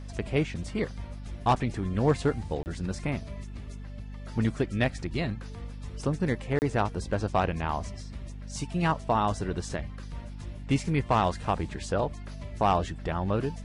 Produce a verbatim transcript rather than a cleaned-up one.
specifications here, opting to ignore certain folders in the scan. When you click Next again, SlimCleaner carries out the specified analysis, seeking out files that are the same. These can be files copied yourself, files you've downloaded,